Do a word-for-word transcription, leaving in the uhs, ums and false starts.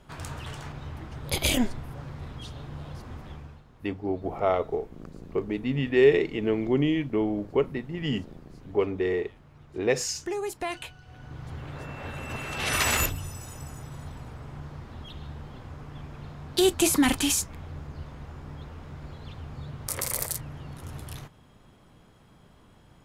Ɗiggugo haako to ɓe ɗiɗi ɗe ina ngoni dow goɗɗe ɗiɗi gonde less. Blue is back. Eat this, Martis.